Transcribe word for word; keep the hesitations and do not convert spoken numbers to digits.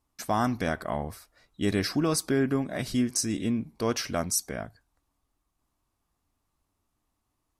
Schwanberg auf, ihre Schulausbildung erhielt sie in Deutschlandsberg.